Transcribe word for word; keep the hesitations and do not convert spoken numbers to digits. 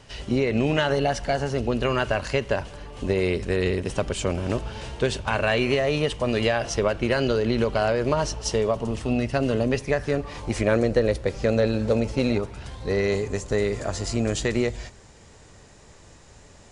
Y en una de las casas se encuentra una tarjeta de, de, de esta persona, ¿no? Entonces, a raíz de ahí es cuando ya se va tirando del hilo cada vez más, se va profundizando en la investigación y finalmente en la inspección del domicilio de, de este asesino en serie